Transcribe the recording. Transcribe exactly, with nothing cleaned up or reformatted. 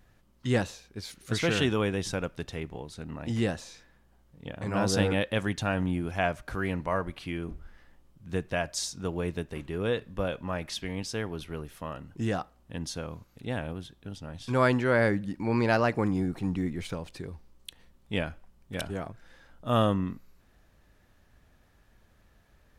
Yes, it's for especially sure. the way they set up the tables and like yes, yeah. I'm and not saying their... every time you have Korean barbecue that that's the way that they do it, but my experience there was really fun. Yeah, and so yeah, it was it was nice. No, I enjoy. How, well, I mean, I like when you can do it yourself too. Yeah, yeah, yeah. Um,